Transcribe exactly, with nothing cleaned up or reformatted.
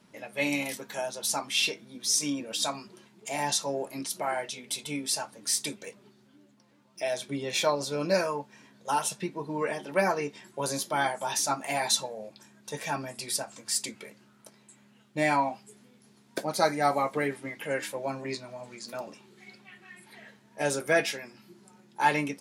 in a van because of some shit you've seen or some asshole inspired you to do something stupid. As we at Charlottesville know, lots of people who were at the rally was inspired by some asshole to come and do something stupid. Now, I want to talk to y'all about bravery and courage for one reason and one reason only. As a veteran, I didn't get